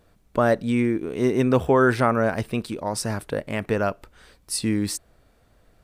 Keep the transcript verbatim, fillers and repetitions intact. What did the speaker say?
But you, in the horror genre, I think you also have to amp it up to